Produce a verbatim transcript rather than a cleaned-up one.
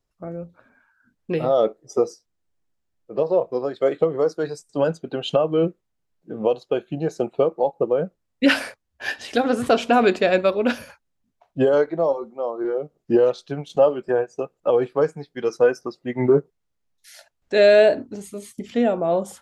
Frage. Nee. Ah, ist das. Doch, doch, doch, ich, ich glaube, ich weiß, welches du meinst mit dem Schnabel. War das bei Phineas und Ferb auch dabei? Ja, ich glaube, das ist das Schnabeltier einfach, oder? Ja, genau, genau, ja. Ja, stimmt, Schnabeltier heißt das. Aber ich weiß nicht, wie das heißt, das Fliegende. Der, das ist die Fledermaus.